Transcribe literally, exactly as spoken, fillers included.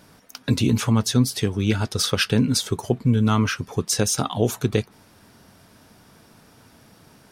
Die Informationstheorie hat das Verständnis für gruppendynamische Prozesse aufgedeckt.